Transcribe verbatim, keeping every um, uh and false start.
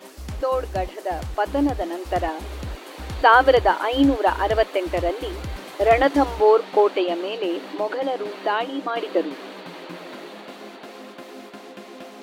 ಚಿತ್ತೋಡ್ಗಢದ ಪತನದ ನಂತರ ಸಾವಿರದ ಐನೂರ ಅರವತ್ತೆಂಟರಲ್ಲಿ ರಣಥಂಬೋರ್ ಕೋಟೆಯ ಮೇಲೆ ಮೊಘಲರು ದಾಳಿ ಮಾಡಿದರು.